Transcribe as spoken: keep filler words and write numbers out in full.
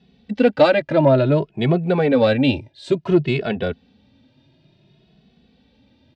ఇతర కార్యక్రమాలలో నిమగ్నమైన వారిని సుఖృతి అంటారు.